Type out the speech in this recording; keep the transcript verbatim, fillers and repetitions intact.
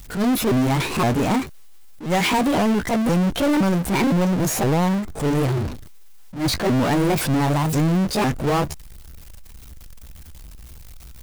كيفية هادئة. يا هادئة نقدم كلمة نتعامل بالصلاة كل يوم. نشكر مؤلفنا العظيم جاك وات.